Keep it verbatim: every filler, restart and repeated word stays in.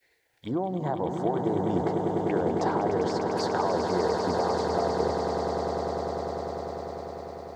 You only have a four-day week your entire college year if you bounce